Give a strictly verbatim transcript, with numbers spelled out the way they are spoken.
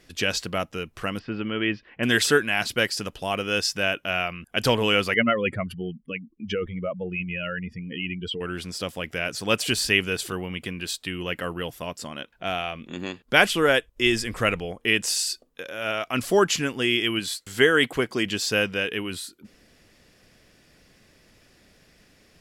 jest about the premises of movies, and there's certain aspects to the plot of this that um I told Julio, I was like, I'm not really comfortable like joking about bulimia or anything, eating disorders and stuff like that, so let's just save this for when we can just do like our real thoughts on it. um mm-hmm. Bachelorette is incredible. It's uh unfortunately it was very quickly just said that it was